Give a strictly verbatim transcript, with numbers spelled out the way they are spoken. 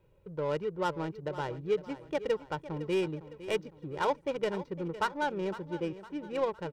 Dório, do Avante da Bahia, disse que a preocupação dele é de que, ao ser garantido no parlamento o direito civil ao casamento,